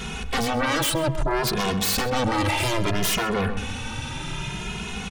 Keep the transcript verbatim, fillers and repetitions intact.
As he rose from the pool's edge, Cindy laid a hand on his shoulder.